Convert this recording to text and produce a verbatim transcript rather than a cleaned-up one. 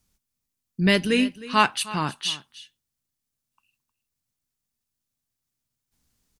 Medley, hodgepodge.